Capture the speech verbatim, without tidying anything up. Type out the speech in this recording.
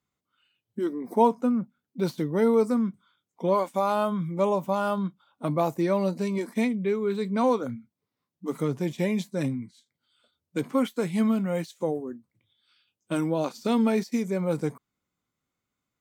You can quote them, disagree with them, glorify them, vilify them. About the only thing you can't do is ignore them, because they change things. They push the human race forward. And while some may see them as the